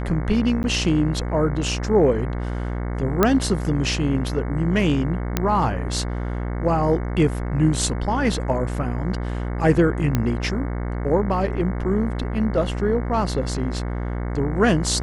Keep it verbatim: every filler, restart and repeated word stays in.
competing machines are destroyed, the rents of the machines that remain rise, while if new supplies are found, either in nature or by improved industrial processes, the rents